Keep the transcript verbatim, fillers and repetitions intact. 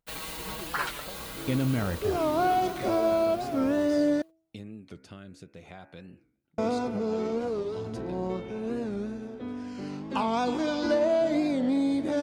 In America. In the times that they happen, I will